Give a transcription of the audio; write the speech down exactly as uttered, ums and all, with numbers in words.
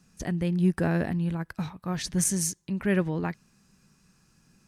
and then you go and you're like, oh gosh, this is incredible. Like,